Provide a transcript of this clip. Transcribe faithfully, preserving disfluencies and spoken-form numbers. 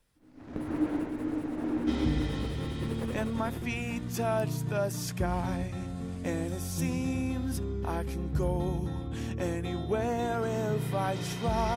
And my feet touch the sky, and it seems I can go anywhere if I try.